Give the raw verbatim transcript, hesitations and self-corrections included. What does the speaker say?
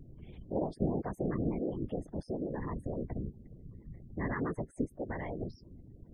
Ellos nunca se imaginarían que es posible bajar siempre. Nada más existe para ellos.